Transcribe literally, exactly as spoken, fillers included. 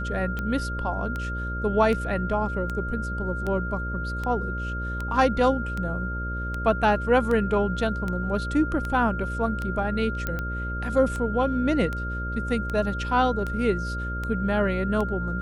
and Miss Podge, the wife and daughter of the principal of Lord Buckram's College, I don't know, but that reverend old gentleman was too profound a flunky by nature ever for one minute to think that a child of his could marry a nobleman